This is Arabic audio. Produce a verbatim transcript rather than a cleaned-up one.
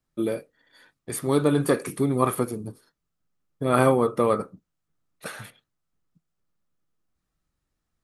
ال- اسمه ايه ده اللي انت اكلتوني المره اللي فاتت ده؟ آه، هو الدواء ده.